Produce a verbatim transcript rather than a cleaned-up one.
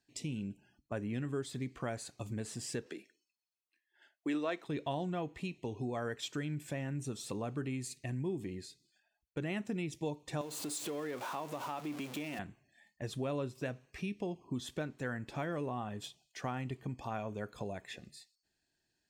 nineteen by the University Press of Mississippi. We likely all know people who are extreme fans of celebrities and movies, but Anthony's book tells the story of how the hobby began, as well as the people who spent their entire lives trying to compile their collections.